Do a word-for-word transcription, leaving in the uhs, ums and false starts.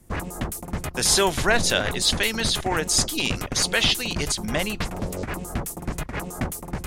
The Silvretta is famous for its skiing, especially its many